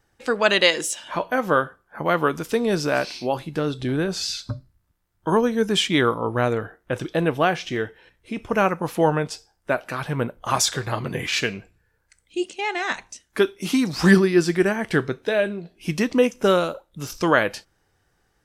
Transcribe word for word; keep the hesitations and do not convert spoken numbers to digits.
for what it is. However, however, the thing is that while he does do this, earlier this year, or rather at the end of last year, he put out a performance that got him an Oscar nomination. He can act. 'Cause he really is a good actor, but then he did make the the threat.